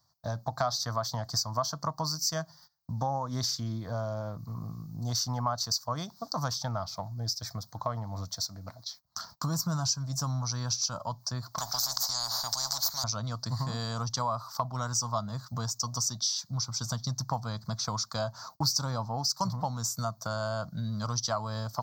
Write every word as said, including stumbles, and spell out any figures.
pokażcie właśnie, jakie są wasze propozycje, bo jeśli, jeśli nie macie swojej, no to weźcie naszą. My jesteśmy spokojni, możecie sobie brać. Powiedzmy naszym widzom może jeszcze o tych propozycjach województw marzeń, o tych mhm. rozdziałach fabularyzowanych, bo jest to dosyć, muszę przyznać, nietypowe jak na książkę ustrojową. Skąd mhm. pomysł na te rozdziały